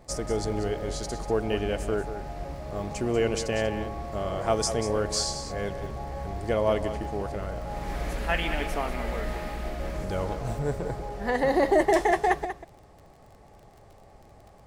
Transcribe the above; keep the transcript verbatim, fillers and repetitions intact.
that goes into it. It's just a coordinated effort um, to really understand uh, how this thing works, and, and we've got a lot of good people working on it. How do you know it's not going to work? Don't.